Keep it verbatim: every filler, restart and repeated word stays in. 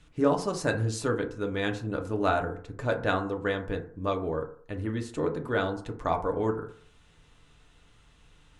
He also sent his servant to the mansion of the latter to cut down the rampant mugwort, and he restored the grounds to proper order.